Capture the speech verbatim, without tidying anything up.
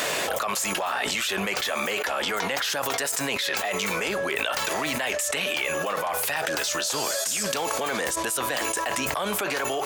Come see why you should make Jamaica your next travel destination, and you may win a three-night stay in one of our fabulous resorts. You don't want to miss this event at the unforgettable